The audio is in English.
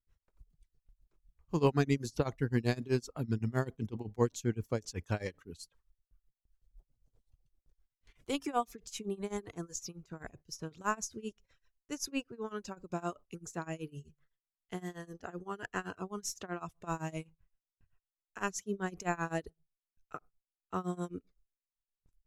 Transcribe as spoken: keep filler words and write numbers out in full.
Hello, my name is Doctor Hernandez. I'm an American Double Board Certified Psychiatrist. Thank you all for tuning in and listening to our episode last week. This week we want to talk about anxiety, and I want to uh, I want to start off by asking my dad, uh, um,